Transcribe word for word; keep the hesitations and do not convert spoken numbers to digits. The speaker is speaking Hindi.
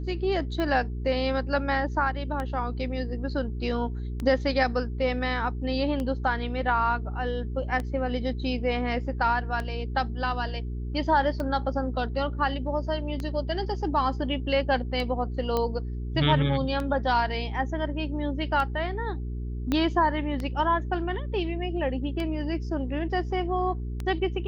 म्यूजिक ही अच्छे लगते हैं। मतलब मैं सारी भाषाओं के म्यूजिक भी सुनती हूँ। जैसे क्या बोलते हैं, मैं अपने ये हिंदुस्तानी में राग अल्प ऐसे वाली जो चीजें हैं, सितार वाले तबला वाले, ये सारे सुनना पसंद करते हैं। और खाली बहुत सारे म्यूजिक होते हैं ना, जैसे बांसुरी प्ले करते हैं बहुत से लोग, सिर्फ हम्म हम्म हारमोनियम बजा रहे हैं, ऐसा करके एक म्यूजिक आता है ना। ये सारे म्यूजिक, और आजकल मैं ना टीवी में एक लड़की के म्यूजिक सुन रही हूँ, जैसे वो जब किसी